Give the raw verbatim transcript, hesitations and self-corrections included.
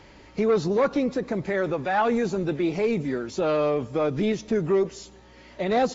He was looking to compare the values and the behaviors of uh, these two groups, and as